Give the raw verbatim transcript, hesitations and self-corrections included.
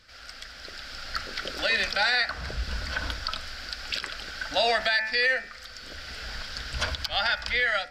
Lean it back. Lower back here. I'll have gear up